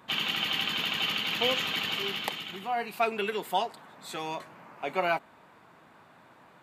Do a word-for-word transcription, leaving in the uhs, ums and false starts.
But we've already found a little fault, so I got to